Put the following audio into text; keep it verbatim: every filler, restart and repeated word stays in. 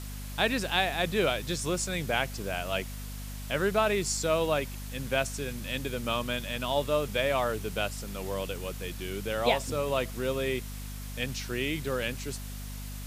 I just, I, I do. I, just listening back to that, like, everybody's so, like, invested in, into the moment, and although they are the best in the world at what they do, they're yeah. also, like, really intrigued or interested